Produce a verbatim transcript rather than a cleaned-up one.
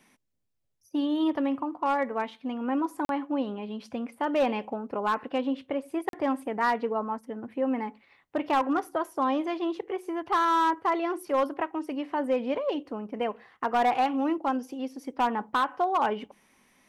Sim, eu também concordo. Acho que nenhuma emoção é ruim. A gente tem que saber, né, controlar, porque a gente precisa ter ansiedade, igual mostra no filme, né? Porque algumas situações a gente precisa estar tá, tá ali ansioso para conseguir fazer direito, entendeu? Agora, é ruim quando isso se torna patológico.